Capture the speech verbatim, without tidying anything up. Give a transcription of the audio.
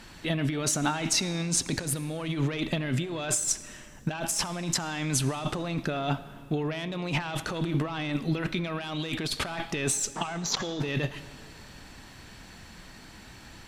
Interview us on iTunes, because the more you rate Interview Us, that's how many times Rob Pelinka will randomly have Kobe Bryant lurking around Lakers practice, arms folded,